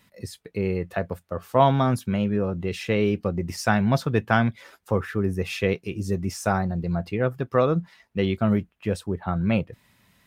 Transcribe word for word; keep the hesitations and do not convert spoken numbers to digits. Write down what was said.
a type of performance, maybe, or the shape or the design. Most of the time, for sure, is the shape, is the design and the material of the product that you can reach just with handmade.